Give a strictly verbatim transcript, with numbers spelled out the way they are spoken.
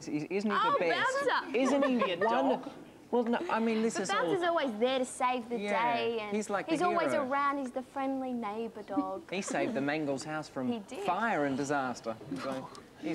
Isn't he the oh, best? Bouncer. Isn't he wonderful? Well, no, I mean, this but is all... Bouncer's always there to save the yeah, day, and he's, like he's always around. He's the friendly neighbour dog. He saved the Mangles' house from fire and disaster. So.